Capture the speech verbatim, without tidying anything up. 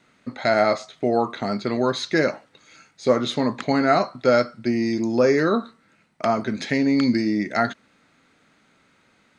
past for content aware scale. So I just want to point out that the layer uh, containing the actual